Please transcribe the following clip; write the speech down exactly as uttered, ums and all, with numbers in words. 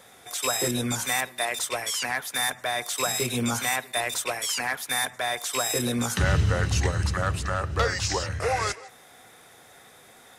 swag, feeling my snapback swag, snap, snapback swag, digging my snapback swag, snap, snapback swag, feeling my snapback swag, snap, snapback swag.